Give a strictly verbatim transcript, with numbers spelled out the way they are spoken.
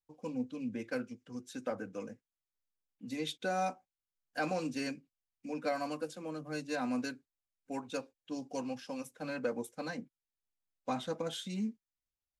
নতুন বেকার যুক্ত হচ্ছে তাদের দলে। জিনিসটা এমন যে মূল কারণ আমার কাছে মনে হয় যে আমাদের পর্যাপ্ত কর্মসংস্থানের ব্যবস্থা নাই, পাশাপাশি